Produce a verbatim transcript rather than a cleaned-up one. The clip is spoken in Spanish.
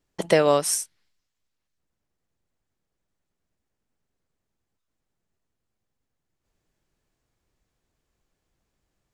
De vos.